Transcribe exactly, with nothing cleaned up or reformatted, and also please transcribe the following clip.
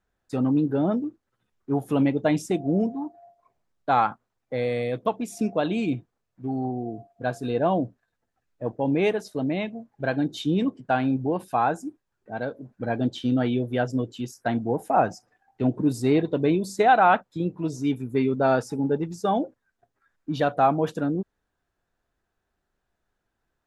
se eu não me engano. E o Flamengo está em segundo. Tá. É, o top cinco ali do Brasileirão é o Palmeiras, Flamengo, Bragantino, que está em boa fase. Cara, o Bragantino aí, eu vi as notícias, está em boa fase. Tem um Cruzeiro também, e o Ceará, que inclusive veio da segunda divisão e já está mostrando